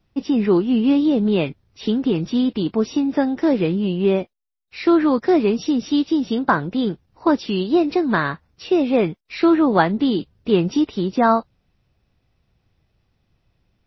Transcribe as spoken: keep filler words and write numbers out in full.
进入预约页面，请点击底部新增个人预约，输入个人信息进行绑定，获取验证码，确认，输入完毕，点击提交。